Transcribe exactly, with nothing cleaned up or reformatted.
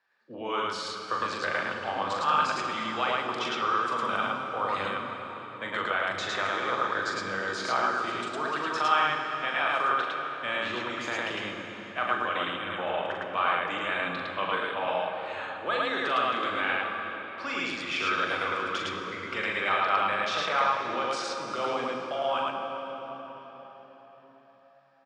Woods from his band Almost Honest. If you like what you heard from them or him, then go back and check out the other records in their discography. It's worth your time and effort, and you'll be thanking everybody involved by the end of it all. When you're done doing that, please be sure to head over to getting it out dot net and check out what's going on